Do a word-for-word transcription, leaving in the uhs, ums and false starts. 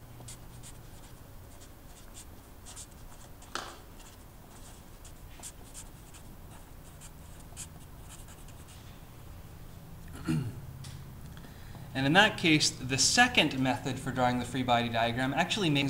And in that case, the second method for drawing the free body diagram actually makes